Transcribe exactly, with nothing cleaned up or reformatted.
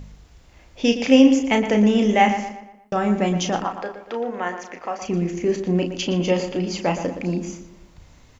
He claims Anthony left the joint venture after two months because he refused to make changes to his recipes.